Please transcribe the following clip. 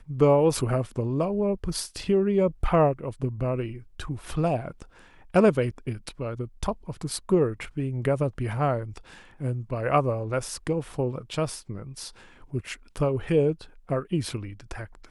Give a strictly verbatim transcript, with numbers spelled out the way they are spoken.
those who have the lower posterior part of the body too flat elevate it by the top of the skirt being gathered behind and by other less skillful adjustments, which, though hid, are easily detected.